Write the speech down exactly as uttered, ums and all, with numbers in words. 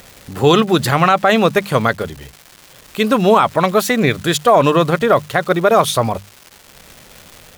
ଭୁଲ ବୁଝାମଣା ପାଇଁ ମୋତେ କ୍ଷମା କରିବେ, କିନ୍ତୁ ମୁଁ ଆପଣଙ୍କ ସେଇ ନିର୍ଦ୍ଦିଷ୍ଟ ଅନୁରୋଧଟି ରକ୍ଷା କରିବାରେ ଅସମର୍ଥ।